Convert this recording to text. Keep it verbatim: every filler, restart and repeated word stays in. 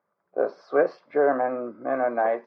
The Swiss German Mennonites